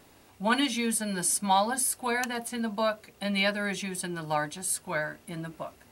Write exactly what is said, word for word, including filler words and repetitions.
One is using the smallest square that's in the book, and the other is using the largest square in the book.